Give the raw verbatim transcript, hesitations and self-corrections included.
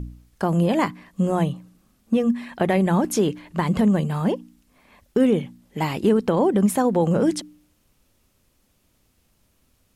có nghĩa là người. Nhưng ở đây nó chỉ bản thân người nói. 을 là yếu tố đứng sau bộ ngữ.